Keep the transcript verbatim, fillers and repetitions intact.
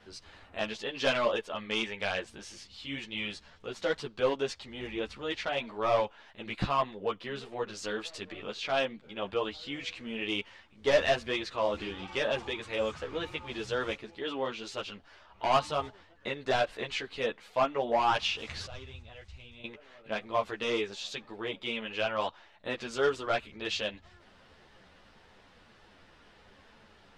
And just in general, it's amazing, guys. This is huge news. Let's start to build this community. Let's really try and grow and become what Gears of War deserves to be. Let's try and, you know, build a huge community, get as big as Call of Duty, get as big as Halo, because I really think we deserve it, because Gears of War is just such an awesome, in-depth, intricate, fun to watch, exciting, entertaining. You know, I can go on for days. It's just a great game in general, and it deserves the recognition.